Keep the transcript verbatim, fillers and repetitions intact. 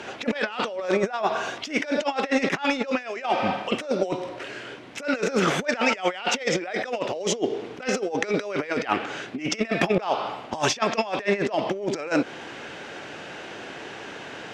就被拿走了，你知道吗？去跟中华电信抗议都没有用，我这我真的是非常咬牙切齿来跟我投诉。但是我跟各位朋友讲，你今天碰到哦像中华电信这种不负责任。